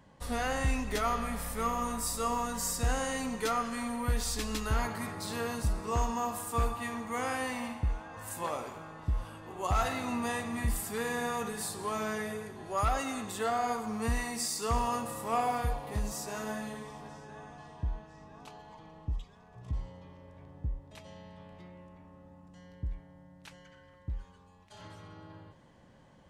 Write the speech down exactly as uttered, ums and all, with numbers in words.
Pain got me feeling so insane, got me wishing I could just blow my fucking brain. Fuck, why you make me feel this way? Why you drive me so fucking insane?